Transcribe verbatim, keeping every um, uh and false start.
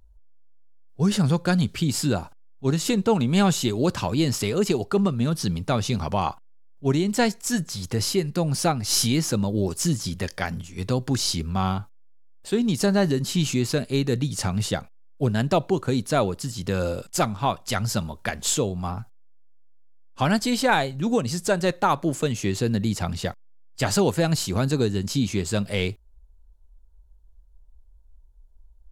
我想说干你屁事啊，我的限动里面要写我讨厌谁，而且我根本没有指名道姓好不好，我连在自己的限动上写什么我自己的感觉都不行吗？所以你站在人气学生 A 的立场想，我难道不可以在我自己的账号讲什么感受吗？好，那接下来如果你是站在大部分学生的立场想，假设我非常喜欢这个人气学生 A，